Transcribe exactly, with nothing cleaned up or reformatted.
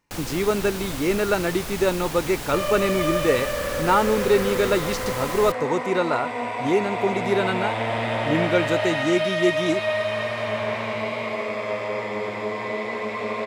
ಜೀವನದಲ್ಲಿ ಏನೆಲ್ಲ ನಡೀತಿದೆ ಅನ್ನೋ ಬಗ್ಗೆ ಕಲ್ಪನೆನೂ ಇಲ್ದೆ ನಾನು ಅಂದ್ರೆ ನೀವೆಲ್ಲ ಇಷ್ಟ್ ಹಗುರವಾಗಿ ತಗೋತೀರಲ್ಲ, ಏನ್ ಅನ್ಕೊಂಡಿದೀರ ನನ್ನ? ನಿಮ್ಗಳ್ ಜೊತೆ ಏಗಿ ಏಗಿ